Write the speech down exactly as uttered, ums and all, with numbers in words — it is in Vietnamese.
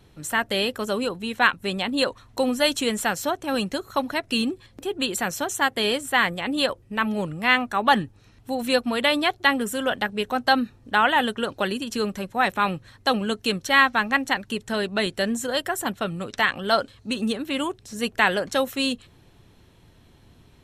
Sa tế có dấu hiệu vi phạm về nhãn hiệu cùng dây chuyền sản xuất theo hình thức không khép kín, thiết bị sản xuất sa tế giả nhãn hiệu nằm ngổn ngang cáu bẩn. Vụ việc mới đây nhất đang được dư luận đặc biệt quan tâm, đó là lực lượng quản lý thị trường thành phố Hải Phòng tổng lực kiểm tra và ngăn chặn kịp thời bảy tấn rưỡi các sản phẩm nội tạng lợn bị nhiễm virus dịch tả lợn châu Phi.